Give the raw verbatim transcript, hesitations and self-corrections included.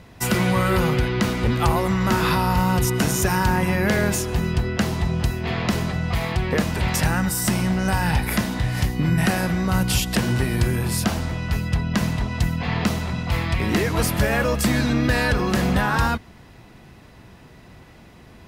The world and all of my heart's desires. At the time it seemed like I didn't have much to lose. It was pedal to the metal and I